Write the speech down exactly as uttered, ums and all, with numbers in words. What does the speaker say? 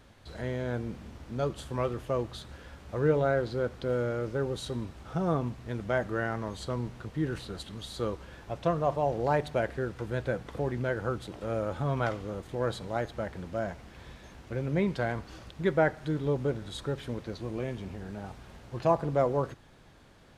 and notes from other folks, I realized that uh, there was some hum in the background on some computer systems. So I've turned off all the lights back here to prevent that forty megahertz uh, hum out of the fluorescent lights back in the back. But in the meantime, I'll get back to do a little bit of description with this little engine here now. We're talking about working